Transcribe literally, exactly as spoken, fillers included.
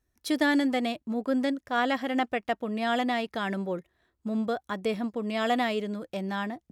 അച്യുതാനന്ദനെ മുകുന്ദൻ കാലഹരണപ്പെട്ട പുണ്യാളനായി കാണുമ്പോൾ മുമ്പ് അദ്ദേഹം പുണ്യാളനായിരുന്നു എന്നാണ്